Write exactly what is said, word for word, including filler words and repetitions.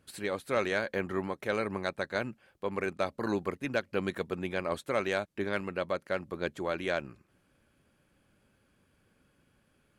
Menteri Australia Andrew McKellar mengatakan pemerintah perlu bertindak demi kepentingan Australia dengan mendapatkan pengecualian.